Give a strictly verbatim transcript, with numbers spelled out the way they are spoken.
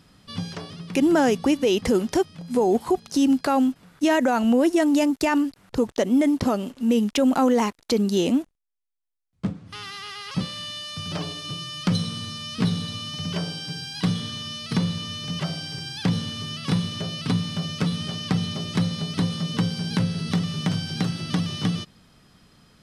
Kính mời quý vị thưởng thức vũ khúc Chim Công do Đoàn múa dân gian Chăm thuộc tỉnh Ninh Thuận, miền Trung Âu Lạc trình diễn.